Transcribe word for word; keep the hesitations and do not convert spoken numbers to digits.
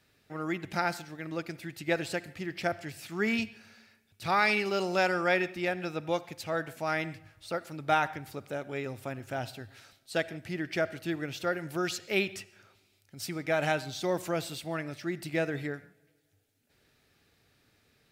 I'm going to read the passage we're going to be looking through together, Second Peter chapter three. Tiny little letter right at the end of the book. It's hard to find. Start from the back and flip that way. You'll find it faster. Second Peter chapter three. We're going to start in verse eight and see what God has in store for us this morning. Let's read together here.